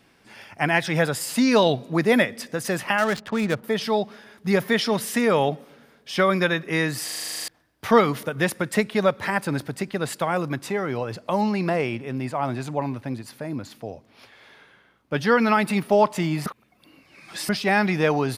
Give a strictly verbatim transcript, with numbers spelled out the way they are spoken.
and actually has a seal within it that says Harris Tweed, official, the official seal, showing that it is proof that this particular pattern, this particular style of material is only made in these islands. This is one of the things it's famous for. But during the nineteen forties, Christianity there was